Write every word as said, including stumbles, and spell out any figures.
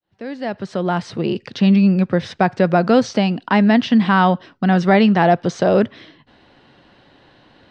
Thursday episode last week, Changing Your Perspective about Ghosting, I mentioned how when I was writing that episode,